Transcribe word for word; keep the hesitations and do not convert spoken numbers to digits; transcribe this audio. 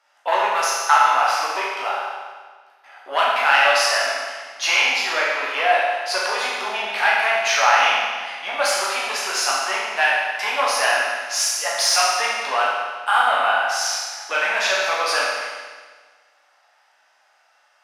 Olimus ambas lupicla. One kind of sem, James you write here, suppose you boom in kind kind trying, you must look in this something that tingo sem, sem something blood amamas. Learning the Shem Sem